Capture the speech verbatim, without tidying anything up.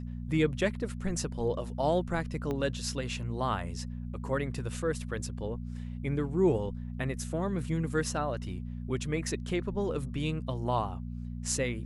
the objective principle of all practical legislation lies, according to the first principle, in the rule and its form of universality, which makes it capable of being a law, say,